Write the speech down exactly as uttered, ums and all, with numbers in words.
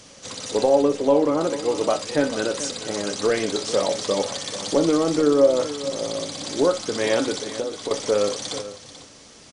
With all this load on it, it goes about ten minutes and it drains itself. So when they're under uh, uh, work demand, it, it does put uh,